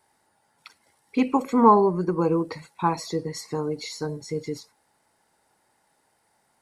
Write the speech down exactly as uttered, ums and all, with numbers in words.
People from all over the world have passed through this village, Sun said.